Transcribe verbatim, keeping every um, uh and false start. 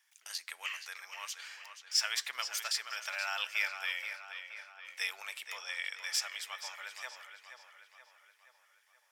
Así que bueno, tenemos... Sabéis que me gusta siempre traer a alguien de, de un equipo de, de esa misma conferencia.